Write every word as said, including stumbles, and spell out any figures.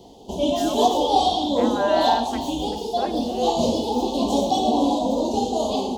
Então, ela participa de torneios.